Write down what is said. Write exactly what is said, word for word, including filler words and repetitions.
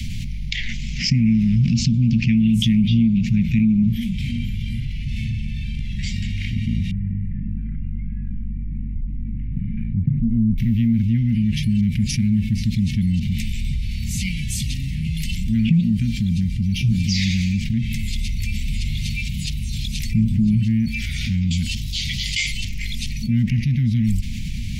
Sim, eu sou muito que o dia a dia foi prima. O programmer di Overwatch non penseranno a questo contenuto. Intanto vediamo cosa ci sono gli altri. Oppure... Eh, vabbè. Come partite usano...